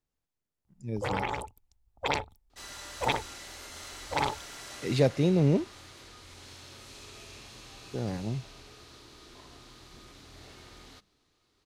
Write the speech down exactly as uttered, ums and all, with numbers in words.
Exato. Já tem no um? Cara.